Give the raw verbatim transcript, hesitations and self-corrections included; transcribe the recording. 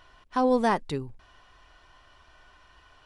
How will that do?